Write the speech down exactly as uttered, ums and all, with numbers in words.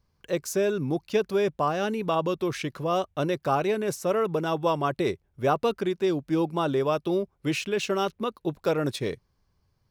Excel મુખ્યત્વે પાયાની બાબતો શીખવા અને કાર્યને સરળ બનાવવા માટે વ્યાપક રીતે ઉપયોગમાં લેવાતું વિશ્લેષણાત્મક ઉપકરણ છે.